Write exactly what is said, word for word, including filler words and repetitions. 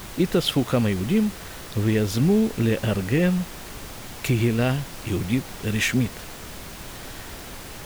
התאספו כמה יהודים ויזמו לארגן קהילה יהודית רשמית.